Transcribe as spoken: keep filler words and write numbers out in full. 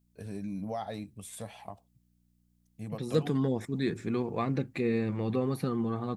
الوعي والصحة بالظبط، يبطلوه. هم المفروض يقفلوه. وعندك آه، موضوع مثلا المراهنات